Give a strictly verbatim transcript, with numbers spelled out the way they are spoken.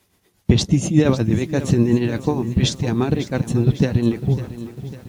Pestizida bat debekatzen denerako beste hamarrek hartzen dute haren lekua.